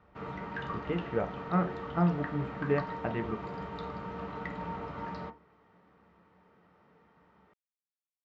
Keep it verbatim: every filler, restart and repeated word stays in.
Ok, tu as un, un groupe musculaire à développer.